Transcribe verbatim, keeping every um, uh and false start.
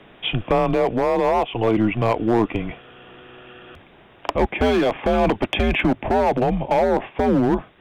and find out why the oscillator's not working. Okay, I found a potential problem, R four.